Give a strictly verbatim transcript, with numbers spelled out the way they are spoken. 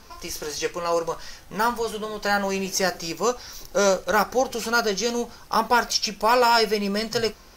optsprezece până la urmă. N-am văzut, domnul Traian, o inițiativă. Raportul suna de genul, am participat la evenimentele